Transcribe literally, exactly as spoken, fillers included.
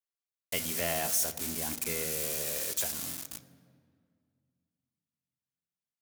è diversa, quindi anche cioè